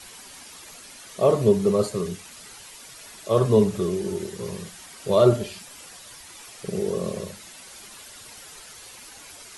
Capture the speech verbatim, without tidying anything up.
ارنولد مثلا، ارنولد و... والفش و...